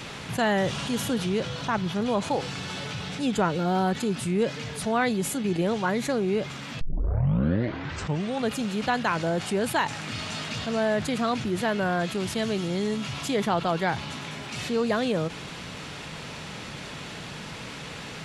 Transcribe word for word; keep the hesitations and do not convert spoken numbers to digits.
在第四局大比分落后，逆转了这局，从而以四比零完胜于成功的晋级单打的决赛。那么这场比赛呢，就先为您介绍到这儿，是由杨颖